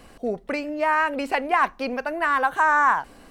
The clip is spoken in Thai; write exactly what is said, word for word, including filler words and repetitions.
หูปริงย่างดิฉันอยากกินมาตั้งนานแล้วค่ะ